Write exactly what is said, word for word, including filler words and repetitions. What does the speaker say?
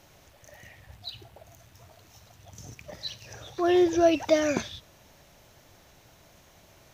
What is right there?